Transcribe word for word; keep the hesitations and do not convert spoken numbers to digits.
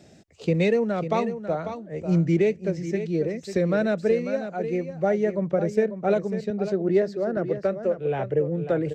genera una pauta, una pauta eh, indirecta, si se quiere, se semana previa semana a que vaya a comparecer a la Comisión de Seguridad Ciudadana. Por tanto, la pregunta legítima